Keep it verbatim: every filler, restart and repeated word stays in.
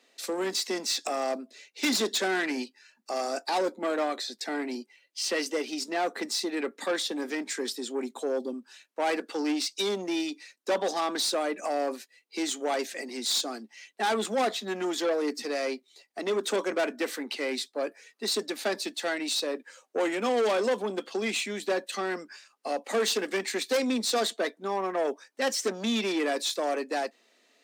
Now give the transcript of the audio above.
For instance, um, his attorney, uh, Alec Murdaugh's attorney, says that he's now considered a person of interest, is what he called him, by the police in the double homicide of his wife and his son. Now, I was watching the news earlier today, and they were talking about a different case, but this a defense attorney said, well, you know, I love when the police use that term, uh, person of interest. They mean suspect. No, no, no. That's the media that started that.